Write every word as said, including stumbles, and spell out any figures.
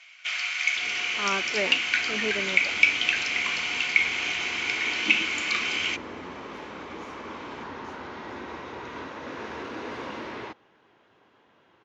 啊，对，黑黑的那个。